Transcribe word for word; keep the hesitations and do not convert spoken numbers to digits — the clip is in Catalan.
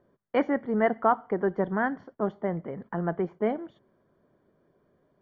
És el primer cop que dos germans ostenten, al mateix temps,